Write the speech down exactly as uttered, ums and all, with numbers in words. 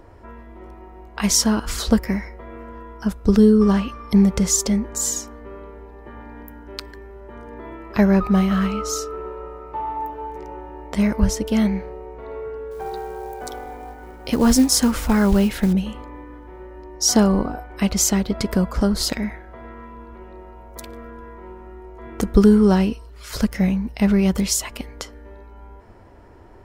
I saw a flicker of blue light in the distance. I rubbed my eyes. There it was again. It wasn't so far away from me, so I decided to go closer. The blue light flickering every other second.